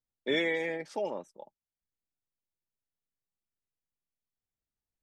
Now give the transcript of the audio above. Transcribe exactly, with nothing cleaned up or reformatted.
ええー、そうなんですか？